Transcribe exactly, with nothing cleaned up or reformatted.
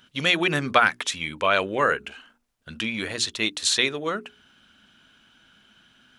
You may win him back to you by a word. And do you hesitate to say the word?